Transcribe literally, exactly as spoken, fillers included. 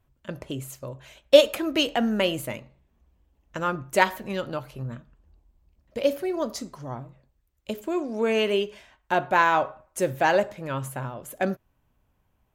and peaceful. It can be amazing. And I'm definitely not knocking that. But if we want to grow, if we're really about developing ourselves and